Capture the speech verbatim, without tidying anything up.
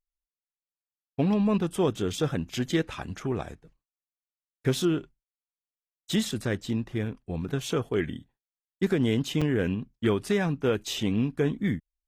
红楼梦的作者是很直接谈出来的。可是即使在今天我们的社会里，一个年轻人有这样的情跟欲，